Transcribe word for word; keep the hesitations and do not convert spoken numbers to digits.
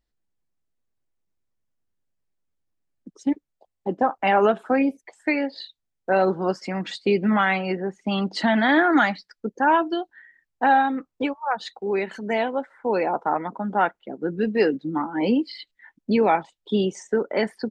Sim. Então, ela foi isso que fez. Ela levou assim um vestido mais assim, tchanã, mais decotado. Ahm, eu acho que o erro dela foi, ela estava-me a contar que ela bebeu demais, e eu acho que isso é